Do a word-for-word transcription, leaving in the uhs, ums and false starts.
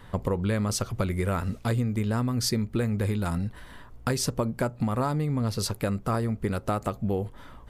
Ang problema sa kapaligiran ay hindi lamang simpleng dahilan ay sapagkat maraming mga sasakyan tayong pinatatakbo